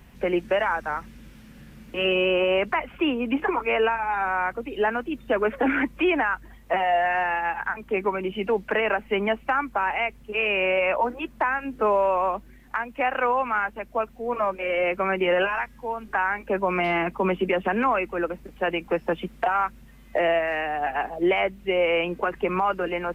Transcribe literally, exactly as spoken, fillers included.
liberata. E, beh sì, diciamo che la, così, la notizia questa mattina, eh, anche come dici tu, pre-rassegna stampa, è che ogni tanto anche a Roma c'è qualcuno che, come dire, la racconta anche come, come ci piace a noi, quello che succede in questa città, eh, legge in qualche modo le notizie